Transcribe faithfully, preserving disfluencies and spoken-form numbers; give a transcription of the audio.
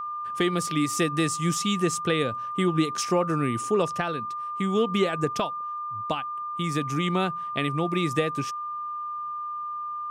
famously said this: you see this player, he will be extraordinary, full of talent. He will be at the top, but he's a dreamer, and if nobody is there to